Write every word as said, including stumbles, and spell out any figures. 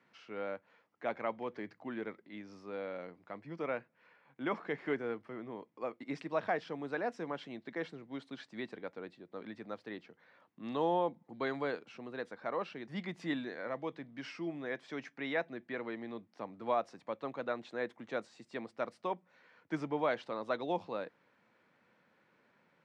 как работает кулер из э, компьютера. Легкая какая-то, ну, если плохая шумоизоляция в машине, ты, конечно же, будешь слышать ветер, который летит, летит навстречу. Но у бэ эм вэ шумоизоляция хорошая, двигатель работает бесшумно, это все очень приятно первые минут там, двадцать. Потом, когда начинает включаться система старт-стоп, ты забываешь, что она заглохла.